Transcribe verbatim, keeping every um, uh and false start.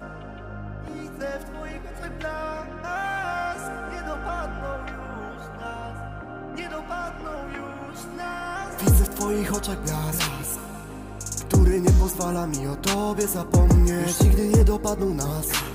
Widzę w twoich oczach blask. Nie dopadną już nas. Nie dopadną już nas. Widzę w twoich oczach blask, który nie pozwala mi o tobie zapomnieć. Już nigdy nie dopadną nas.